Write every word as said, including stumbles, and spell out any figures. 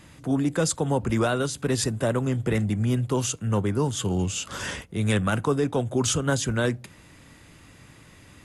Públicas como privadas presentaron emprendimientos novedosos en el marco del concurso nacional